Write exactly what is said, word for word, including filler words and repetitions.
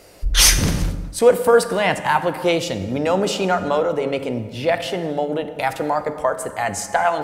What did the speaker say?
So at first glance, application. We know Machine Art Moto, they make injection molded aftermarket parts that add style and